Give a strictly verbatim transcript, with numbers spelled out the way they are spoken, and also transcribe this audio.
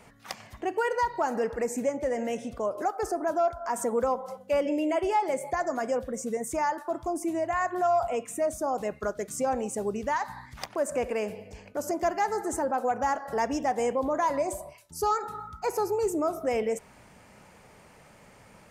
Recuerda cuando el presidente de México, López Obrador, aseguró que eliminaría el Estado Mayor Presidencial por considerarlo exceso de protección y seguridad. Pues, ¿qué cree? Los encargados de salvaguardar la vida de Evo Morales son esos mismos del Estado.